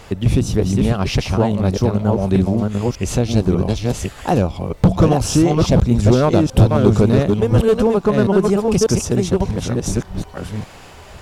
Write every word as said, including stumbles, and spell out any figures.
du Festival des Lumières. À chaque fois, on a toujours le même rendez-vous. Et ça, j'adore. Alors, pour commencer, Chaplin's World, tout le monde le connaît. Mais malgré tout, on va quand même redire qu'est-ce que c'est le Chaplin's World.